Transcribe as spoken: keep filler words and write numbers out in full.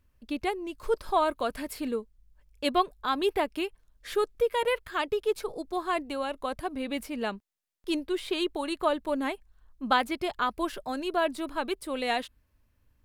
Guitar নিখুঁত হওয়ার কথা ছিল এবং আমি তাকে সত্যিকারের খাঁটি কিছু উপহার দেওয়ার কথা ভেবেছিলাম, কিন্তু সেই পরিকল্পনায় বাজেটে আপস অনিবার্যভাবে চলে আসল।